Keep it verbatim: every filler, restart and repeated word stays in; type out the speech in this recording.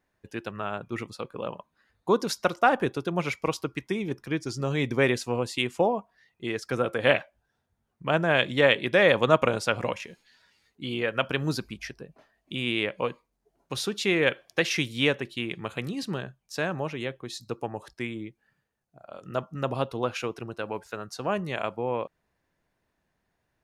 йти там на дуже високий левел. Коли ти в стартапі, то ти можеш просто піти, відкрити з ноги двері свого сі еф о і сказати, ге, в мене є ідея, вона принесе гроші. І напряму запічити. І, от, по суті, те, що є такі механізми, це може якось допомогти набагато легше отримати або фінансування, або